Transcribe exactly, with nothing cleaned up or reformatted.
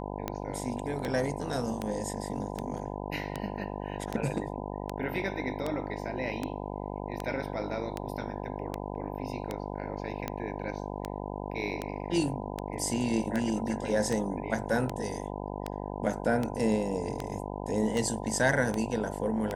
Sí, creo que la he visto unas dos veces, si no estoy mal. Pero fíjate que todo lo que sale ahí está respaldado justamente por, por físicos. O sea, hay gente detrás que... Sí, que sí vi, vi que hacen bastante, bastante eh, en, en sus pizarras vi que la fórmula